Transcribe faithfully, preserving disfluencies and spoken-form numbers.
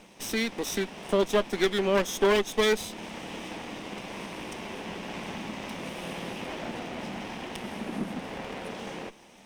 Seat, the seat tilts up to give you more storage space.